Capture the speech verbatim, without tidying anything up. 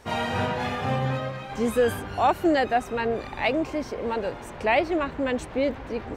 Dieses Offene, dass man eigentlich immer das Gleiche macht, man spielt die